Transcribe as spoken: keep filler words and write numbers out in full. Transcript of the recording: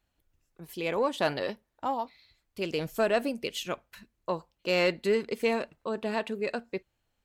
flera år sedan nu. Ja. Till din förra vintage shop. Och, eh, du, för jag, och det här tog jag upp i